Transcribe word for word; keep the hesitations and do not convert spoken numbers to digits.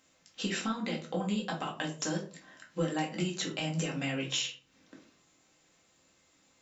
he found that only about a third were likely to end their marriage.